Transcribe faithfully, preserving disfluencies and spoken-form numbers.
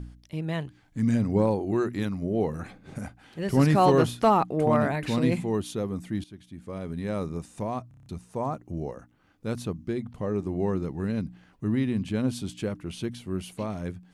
Amen. Amen. Well, we're in war. This is called the thought war, twenty, actually. twenty-four seven, three sixty-five. And yeah, the thought, the thought war. That's a big part of the war that we're in. We read in Genesis chapter six, verse five,